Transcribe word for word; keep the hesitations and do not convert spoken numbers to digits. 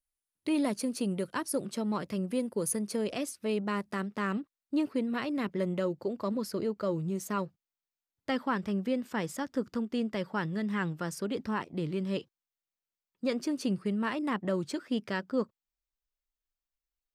Tuy là chương trình được áp dụng cho mọi thành viên của sân chơi S V ba tám tám, nhưng khuyến mãi nạp lần đầu cũng có một số yêu cầu như sau. Tài khoản thành viên phải xác thực thông tin tài khoản ngân hàng và số điện thoại để liên hệ. Nhận chương trình khuyến mãi nạp đầu trước khi cá cược.